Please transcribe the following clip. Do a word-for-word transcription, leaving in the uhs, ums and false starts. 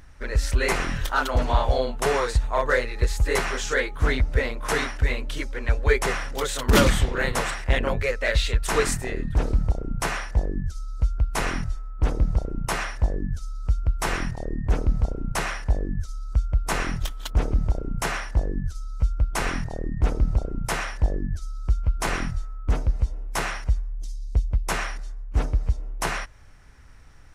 It's slick. I know my own boys are ready to stick. We're straight creeping, creeping, keeping it wicked. We're some real sureños, and don't get that shit twisted.